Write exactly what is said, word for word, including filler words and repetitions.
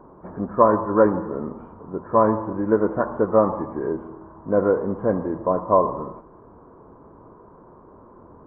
contrived arrangements that tries to deliver tax advantages never intended by Parliament.